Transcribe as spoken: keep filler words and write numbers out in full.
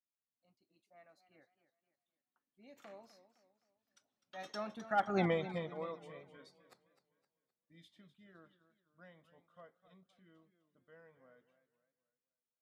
into each Vanos gear. Vehicles that don't do properly maintained oil changes, these two gear rings will cut into the bearing wedge